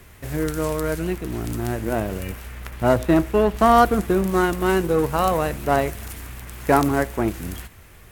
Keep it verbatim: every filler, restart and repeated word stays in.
Here's old Red Lincoln one night dryly. A simple thought went through my mind, oh how I'd like to become her acquaintance.